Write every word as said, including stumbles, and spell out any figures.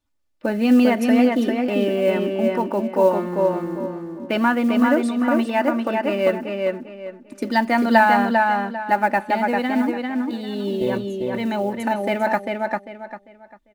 Pues bien, mira, pues bien, estoy, mira aquí, estoy aquí eh, un poco un con, con tema de números, de números familiares, familiares porque, porque estoy planteando, estoy planteando la, la, las vacaciones, las vacaciones de verano, de verano y, y, y a mí me gusta hacer vacaciones, vacaciones, vacaciones.